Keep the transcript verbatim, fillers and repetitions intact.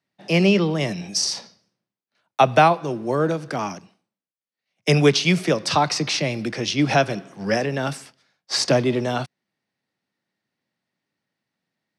any lens about the Word of God in which you feel toxic shame because you haven't read enough, studied enough,